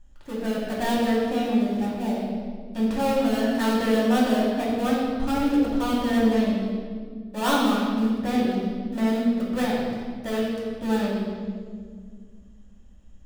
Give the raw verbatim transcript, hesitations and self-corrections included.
to her about their families ahead, and told her how their mother had once pondered upon their name. Rama in Spanish meant the breath, thus blame.